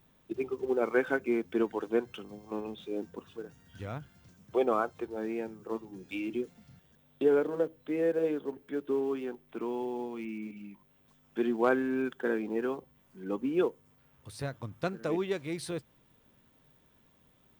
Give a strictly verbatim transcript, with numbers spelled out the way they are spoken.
Yo tengo como una reja que pero por dentro, no, no, no se ven por fuera. ¿Ya? Bueno, antes me habían roto un vidrio y agarró unas piedras y rompió todo y entró y... Pero igual el carabinero lo pilló. O sea, con tanta bulla que hizo...